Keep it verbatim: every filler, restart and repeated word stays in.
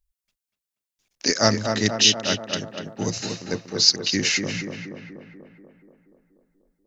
The advocate acted both for the prosecution